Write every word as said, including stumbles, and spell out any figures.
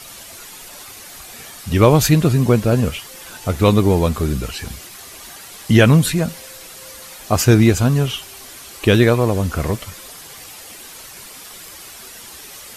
Llevaba ciento cincuenta años actuando como banco de inversión y anuncia hace diez años que ha llegado a la bancarrota.